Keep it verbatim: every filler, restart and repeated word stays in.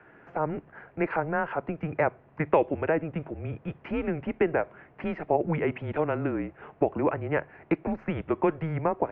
ซ้ำในครั้งหน้าครับจริงๆแอบติดต่อผมไม่ได้จริงๆผมมีอีกที่หนึ่งที่เป็นแบบที่เฉพาะ วี ไอ พี เท่านั้นเลยบอกเลยว่าอันนี้เนี่ย Exclusive แล้วก็ดีมากกว่า